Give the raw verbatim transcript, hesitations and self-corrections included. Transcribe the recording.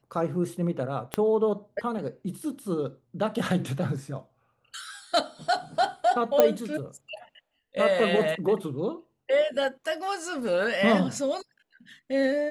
開封してみたらちょうど種がいつつだけ入ってたんですよ。たった5本当でつすか？たったえ5、えご粒。えー、だったご粒。えー、うんそうな。え